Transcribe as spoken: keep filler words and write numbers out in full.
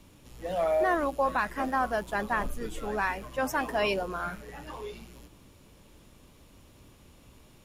那如果把看到的转打字出来，就算可以了吗？